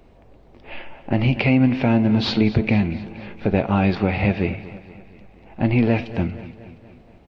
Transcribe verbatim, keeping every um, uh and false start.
And he came and found them asleep again, for their eyes were heavy. And he left them.